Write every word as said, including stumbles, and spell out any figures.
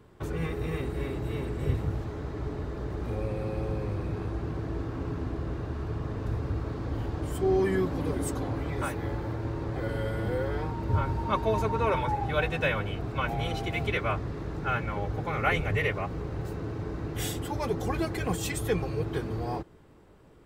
うんうんうんうんうん。そういうことですか。いいですね。はい、へえ。まあ高速道路も言われてたように、まあ認識できれば、あのここのラインが出れば。そうかと、これだけのシステムを持ってるのは